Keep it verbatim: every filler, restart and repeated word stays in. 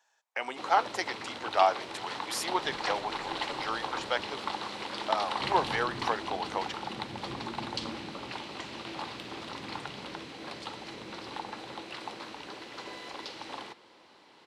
And when you kind of take a deeper dive into it, you see what they've dealt with from an injury perspective. Uh, we were very critical of coaching.